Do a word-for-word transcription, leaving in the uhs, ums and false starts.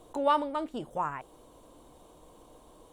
กูว่ามึงต้องขี่ควาย